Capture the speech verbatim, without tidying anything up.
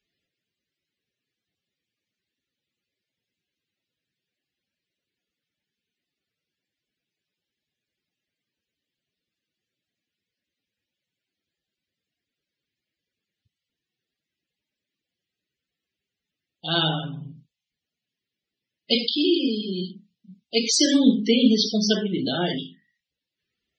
Ah, é que, é que você não tem responsabilidade.